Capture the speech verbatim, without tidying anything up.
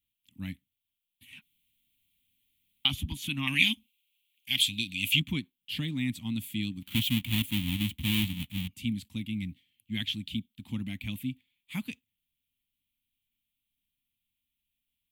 right? Possible scenario? Absolutely. If you put Trey Lance on the field with Christian McCaffrey and all these players and, and the team is clicking and you actually keep the quarterback healthy, how could